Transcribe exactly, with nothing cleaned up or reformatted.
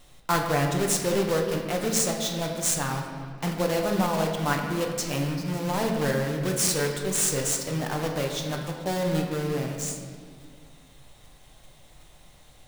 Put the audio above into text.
Our graduates go to work in every section of the South, and whatever knowledge might be obtained in the library would serve to assist in the elevation of the whole Negro race.